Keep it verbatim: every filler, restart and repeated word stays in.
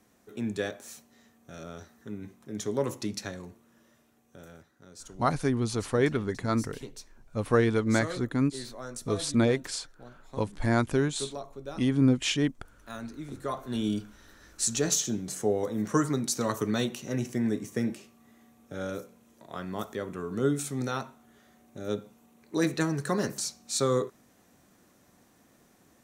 in depth uh, and into a lot of detail. Uh, as to Martha was afraid of the country, afraid of Mexicans, so of snakes, of panthers, even of sheep. And if you've got any suggestions for improvements that I could make, anything that you think uh, I might be able to remove from that, uh, leave it down in the comments. So